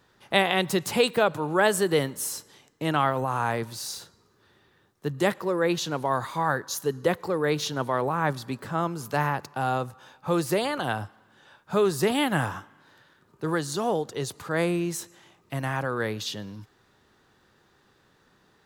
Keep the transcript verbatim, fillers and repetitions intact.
and, and to take up residence in our lives. The declaration of our hearts, the declaration of our lives becomes that of Hosanna. Hosanna. The result is praise and adoration.